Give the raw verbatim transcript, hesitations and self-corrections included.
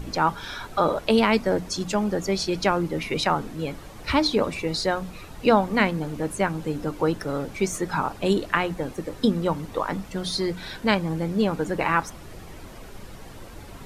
比较呃 A I 的集中的这些教育的学校里面，开始有学生用耐能的这样的一个规格去思考 A I 的这个应用端，就是耐能的 N E O 的这个 Apps